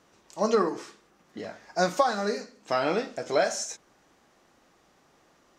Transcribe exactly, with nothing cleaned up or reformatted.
On the roof. Yeah. And finally... Finally, at last...